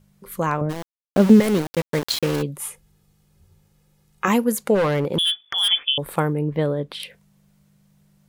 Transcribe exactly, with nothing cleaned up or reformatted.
flower of many different shades. I was born in a farming village.